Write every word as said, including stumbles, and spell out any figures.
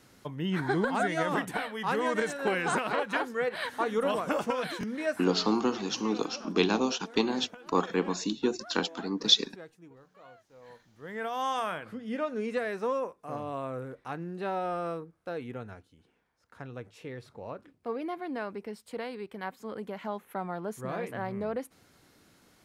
Me losing every time we do this quiz. Los hombros desnudos, velados apenas por rebocillo de transparente seda. Bring it on. 이런 의자에서 어, 앉았다 일어나기. Kind of like chair squat. But we never know because today we can absolutely get help from our listeners. Right. And I noticed